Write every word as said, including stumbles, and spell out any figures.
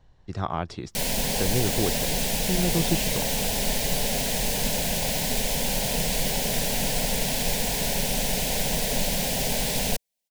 其他 artist 的那个过程，应该都是爽的。